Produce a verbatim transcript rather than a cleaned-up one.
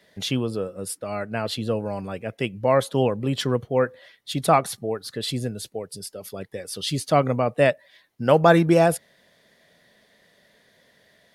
And she was a, a star. Now she's over on, like, I think Barstool or Bleacher Report. She talks sports because she's into sports and stuff like that. So she's talking about that. Nobody be asking